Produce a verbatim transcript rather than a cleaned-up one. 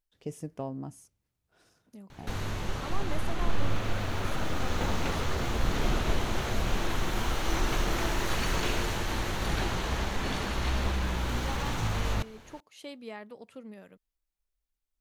Kesinlikle olmaz. Yok. Yani. Ama mesela çok şey bir yerde oturmuyorum.